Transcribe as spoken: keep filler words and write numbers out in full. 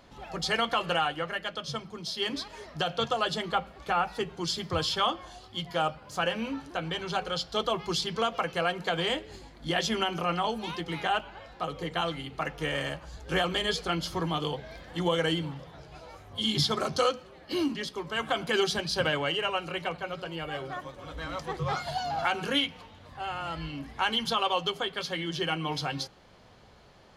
Potser no caldrà. Jo crec que tots som conscients de tota la gent que ha fet possible això i que farem també nosaltres tot el possible perquè l'any que ve hi hagi un enrenou multiplicat pel que calgui, perquè realment és transformador i ho agraïm. I sobretot, disculpeu que em quedo sense veu, ahir era l'Enric el que no tenia veu. Enric, ànims a la baldufa i que seguiu girant molts anys.